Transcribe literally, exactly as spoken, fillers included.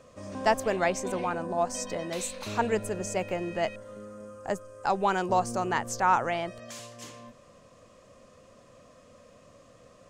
That's when races are won and lost, and there's hundredths of a second that are won and lost on that start ramp.